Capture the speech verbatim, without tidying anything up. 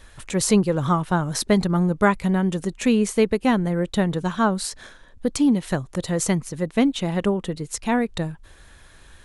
After a singular half-hour spent among the bracken under the trees, they began their return to the house, but Tina felt that her sense of adventure had altered its character.